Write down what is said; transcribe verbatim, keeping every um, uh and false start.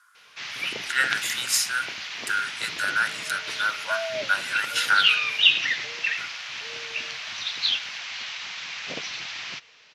Il est le fils de Etana Isabella von Bayerichsen.